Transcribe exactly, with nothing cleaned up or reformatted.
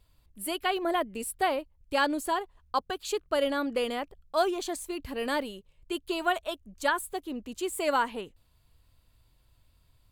जे काही मला दिसतंय त्यानुसार, अपेक्षित परिणाम देण्यात अयशस्वी ठरणारी ती केवळ एक जास्त किंमतीची सेवा आहे.